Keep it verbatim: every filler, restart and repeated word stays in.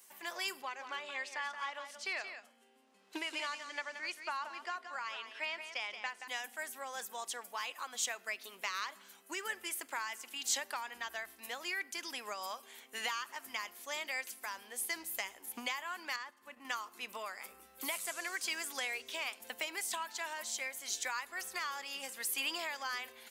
Definitely one of my hairstyle idols too. Moving on to the number three spot, we've got Bryan Cranston, best known for his role as Walter White on the show Breaking Bad. We wouldn't be surprised if he took on another familiar diddly role, that of Ned Flanders from The Simpsons. Ned on meth would not be boring. Next up at number two is Larry King. The famous talk show host shares his dry personality, his receding hairline,